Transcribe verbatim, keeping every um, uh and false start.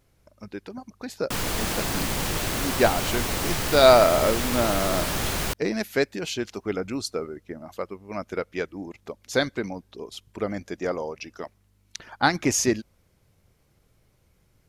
ho detto no, ma questa, questa mi piace, questa una... E in effetti ho scelto quella giusta perché mi ha fatto proprio una terapia d'urto, sempre molto puramente dialogica, anche se